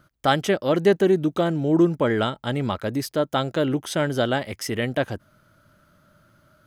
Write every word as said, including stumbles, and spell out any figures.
तांचें अर्दें तरी दुकान मोडून पडलां आनी म्हाका दिसता तांकां लुकसाण जालां एक्सिडंटाखातीर